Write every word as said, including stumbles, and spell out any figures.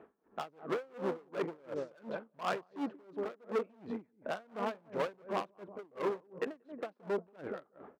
As I rode with a regular ascent, my seat was perfectly easy, and I enjoyed the prospect below with inexpressible pleasure.